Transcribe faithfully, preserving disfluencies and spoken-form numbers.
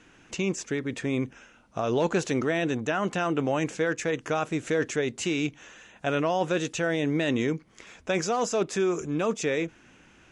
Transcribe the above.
eighteenth Street between uh, Locust and Grand in downtown Des Moines. Fair Trade Coffee, Fair Trade Tea, and an all-vegetarian menu. Thanks also to Noche,